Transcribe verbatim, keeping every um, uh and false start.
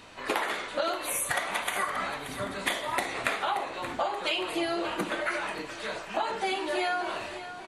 Oops. Oh, oh, thank you. Oh, thank you.